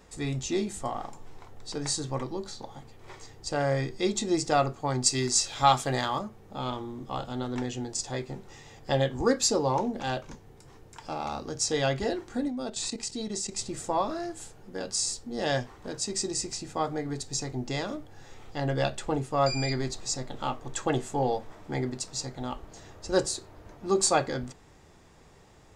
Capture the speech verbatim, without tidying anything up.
V G file. So this is what it looks like. So each of these data points is half an hour. Um, I, I know the measurement's taken, and it rips along at, uh, let's see, I get pretty much sixty to sixty-five, about, yeah, about sixty to sixty-five megabits per second down, and about twenty-five megabits per second up, or twenty-four megabits per second up. So that's looks like a